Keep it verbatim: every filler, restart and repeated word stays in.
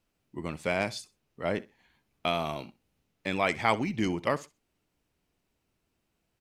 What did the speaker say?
We're going to fast, right? Um, and like how we do with our